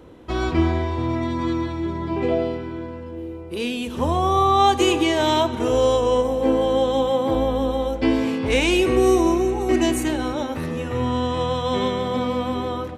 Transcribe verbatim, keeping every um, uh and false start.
ای هادی ابرار، ای مونس اخیار،